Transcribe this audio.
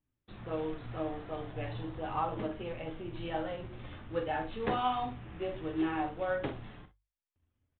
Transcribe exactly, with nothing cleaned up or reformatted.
those those those veterans, to all of us here at C G L A. Without you all, this would not have worked.